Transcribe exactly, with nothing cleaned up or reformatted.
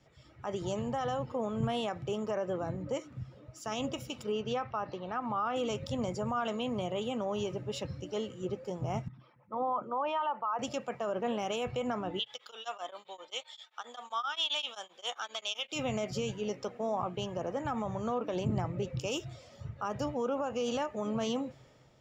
அது எந்த அளவுக்கு உண்மை அப்படிங்கிறது வந்து சயின்டிஃபிக் ரீதியாக பார்த்திங்கன்னா மா இலைக்கு நிஜமாலுமே நிறைய நோய் எதிர்ப்பு சக்திகள் இருக்குங்க. நோ நோயால் பாதிக்கப்பட்டவர்கள் நிறைய பேர் நம்ம வீட்டுக்குள்ளே வரும்போது அந்த மா இலை வந்து அந்த நெகட்டிவ் எனர்ஜியை இழுத்துக்கும் அப்படிங்கிறது நம்ம முன்னோர்களின் நம்பிக்கை. அது ஒரு வகையில் உண்மையும்